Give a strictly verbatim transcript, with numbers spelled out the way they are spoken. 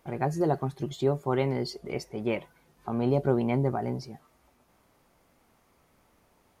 Encarregats de la construcció foren els Esteller, família provinent de València.